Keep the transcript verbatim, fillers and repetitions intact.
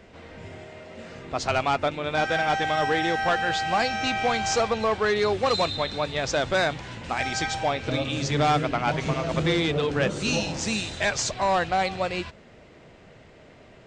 Pasalamatan muna natin ang ating mga radio partners. ninety point seven Love Radio, one oh one point one Yes F M, ninety-six point three Easy Rock, at ang ating mga kapatid over at D Z S R nine one eight.